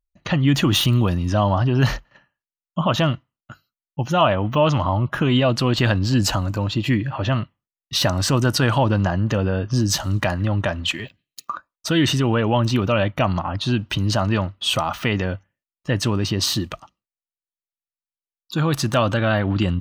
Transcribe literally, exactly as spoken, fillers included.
看 YouTube 新闻，你知道吗？就是我好像我不知道哎、欸，我不知道为什么好像刻意要做一些很日常的东西，去好像享受这最后的难得的日常感那种感觉。所以其实我也忘记我到底在干嘛，就是平常这种耍废的在做的一些事吧。最后一直到大概五点